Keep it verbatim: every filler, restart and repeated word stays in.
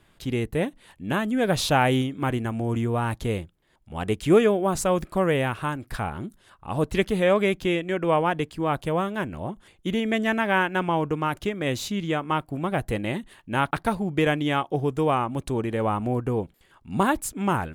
kirite na anyue gacai mari na mũriũ wake. Mwandĩki ũyũ wa South Korea Han Kang ahotire kĩheo gĩkĩ nĩ ũndũ wa wandĩki wake wa ng'ano iria imenyanaga na maũndũ ma kĩmeciria ma kuma gatene na akahumbĩrania ũhũthũ wa mũtũrĩre wa mũndũ. Mats Malm